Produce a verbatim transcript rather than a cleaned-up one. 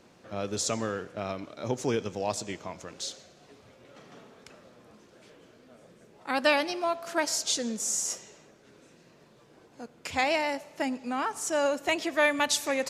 uh, this summer, um, hopefully at the Velocity conference. Are there any more questions? Okay, I think not. So thank you very much for your time.